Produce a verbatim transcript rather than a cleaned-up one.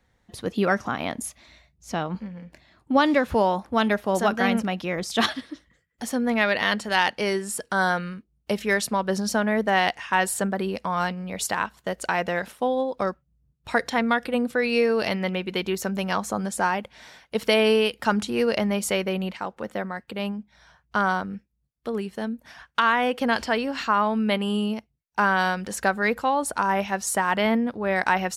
with your clients. So mm-hmm. wonderful, wonderful. Something, what grinds my gears, John? Something I would add to that is um, if you're a small business owner that has somebody on your staff that's either full or part-time marketing for you, and then maybe they do something else on the side. If they come to you and they say they need help with their marketing, um, believe them. I cannot tell you how many um, discovery calls I have sat in where I have